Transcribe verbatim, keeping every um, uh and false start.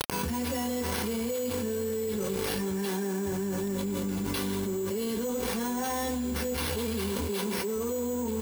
I gotta take a little time, a little time to think things over.